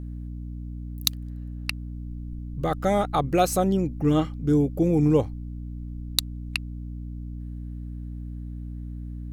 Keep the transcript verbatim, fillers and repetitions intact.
Bakan a blasani glan be o Congo nu lo.